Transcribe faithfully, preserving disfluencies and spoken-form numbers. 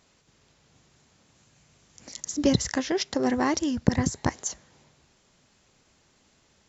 сбер скажи что варваре пора спать